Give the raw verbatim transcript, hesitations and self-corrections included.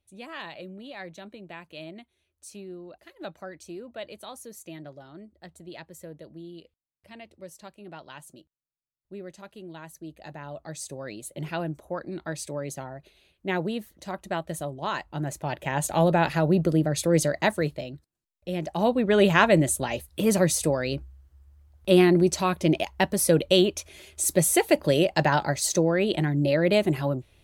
Yeah, and we are jumping back in to kind of a part two, but it's also standalone up to the episode that we kind of was talking about last week. We were talking last week about our stories and how important our stories are. Now, we've talked about this a lot on this podcast, all about how we believe our stories are everything. And all we really have in this life is our story. And we talked in episode eight specifically about our story and our narrative and how